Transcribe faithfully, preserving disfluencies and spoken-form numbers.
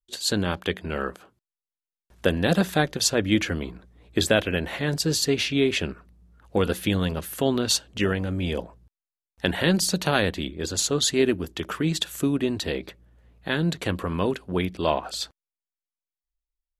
synaptic nerve. The net effect of sibutramine is that it enhances satiation, or the feeling of fullness during a meal. Enhanced satiety is associated with decreased food intake and can promote weight loss.